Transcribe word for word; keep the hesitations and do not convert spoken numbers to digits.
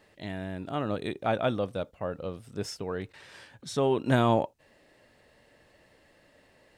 And I don't know, it, I, I love that part of this story. So now